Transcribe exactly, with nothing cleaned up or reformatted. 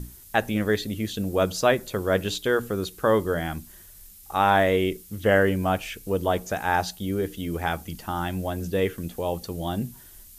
at the University of Houston website to register for this program, I very much would like to ask you if you have the time Wednesday from twelve to one